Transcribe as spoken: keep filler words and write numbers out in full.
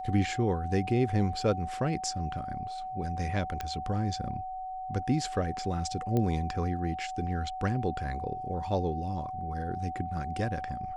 To be sure, they gave him sudden fright sometimes, when they happened to surprise him, but these frights lasted only until he reached the nearest bramble tangle or hollow log where they could not get at him.